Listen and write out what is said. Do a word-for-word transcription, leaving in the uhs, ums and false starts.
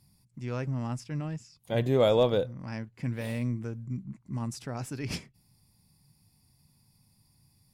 Do you like my monster noise? I do. I love it. Am I conveying the monstrosity?